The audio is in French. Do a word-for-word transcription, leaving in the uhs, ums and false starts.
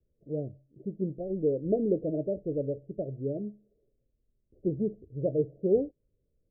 Ouais. Si tu me parles de... Même le commentaire que j'avais reçu par D M, c'est juste, j'avais chaud,